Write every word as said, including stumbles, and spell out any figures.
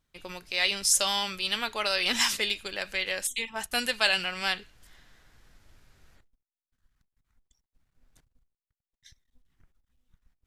como que hay un zombie, no me acuerdo bien la película, pero sí es bastante paranormal.